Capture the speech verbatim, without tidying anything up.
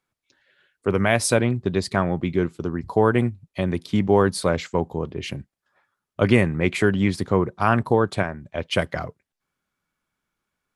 For the mass setting, the discount will be good for the recording and the keyboard slash vocal edition. Again, make sure to use the code encore ten at checkout.